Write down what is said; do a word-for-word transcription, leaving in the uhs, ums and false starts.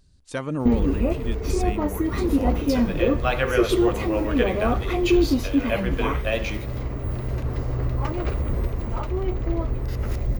Seven a roller repeated the same words. It, like every other sport in the world, we're getting down to inches, and every bit of edge you can.